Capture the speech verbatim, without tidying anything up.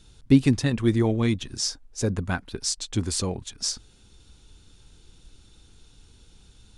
"Be content with your wages," said the Baptist to the soldiers.